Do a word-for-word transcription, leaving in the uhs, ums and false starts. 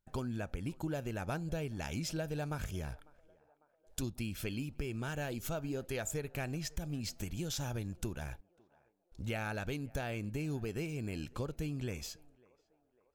con la película de la banda en la Isla de la Magia. Tuti, Felipe, Mara y Fabio te acercan esta misteriosa aventura. Ya a la venta en D V D en El Corte Inglés.